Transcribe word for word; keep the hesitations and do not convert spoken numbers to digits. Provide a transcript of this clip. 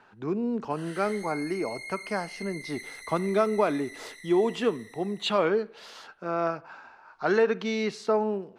눈 건강 관리 어떻게 하시는지. 건강 관리 요즘 봄철 어, 알레르기성